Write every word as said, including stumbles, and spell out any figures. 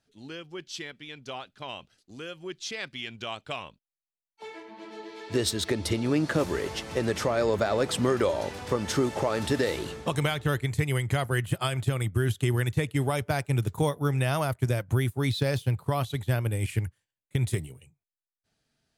live with champion dot com. live with champion dot com. This is continuing coverage in the trial of Alex Murdaugh from True Crime Today. Welcome back to our continuing coverage. I'm Tony Bruschi. We're going to take you right back into the courtroom now after that brief recess and cross-examination continuing.